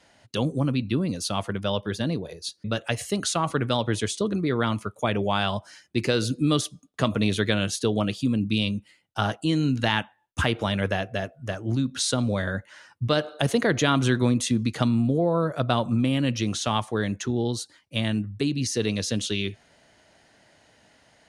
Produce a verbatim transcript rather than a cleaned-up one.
don't want to be doing as software developers anyways. But I think software developers are still going to be around for quite a while because most companies are going to still want a human being uh, in that pipeline or that that that loop somewhere. But I think our jobs are going to become more about managing software and tools and babysitting essentially